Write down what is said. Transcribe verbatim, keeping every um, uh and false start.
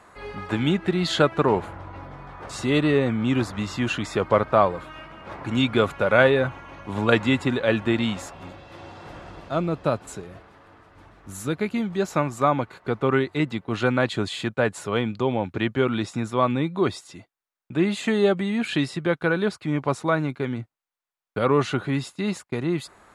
Дмитрий Шатров. Серия «Мир взбесившихся порталов». Книга вторая. Владетель Альдерийский. Аннотация. За каким бесом в замок, который Эдик уже начал считать своим домом, приперлись незваные гости? Да еще и объявившие себя королевскими посланниками. Хороших вестей, скорее всего,